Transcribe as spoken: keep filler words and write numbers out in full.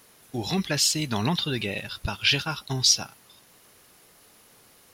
ou remplacé dans l'entre-deux-guerres par Gérard Ansart.